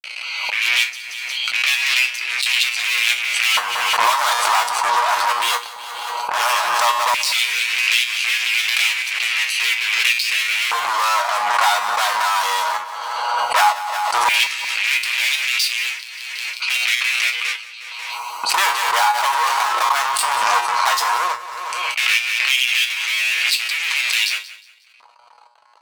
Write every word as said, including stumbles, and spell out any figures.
Om iemand die permanent in de zon zit te willen hebben om belangrijk te laten voelen en gewaardeerd. Ja, dat dat zou in het leven veel meer met elkaar moeten doen en veel meer respect hebben. Roddelen en elkaar erbij naaien. Ja, dat is heel toevallig mensen in. Ga je naar Coda hebben. Serieus? Ja, elkaar moet zon verzetten. Ga je zo horen. Oké, ik weet niet of jij nog iets moet doen aan deze.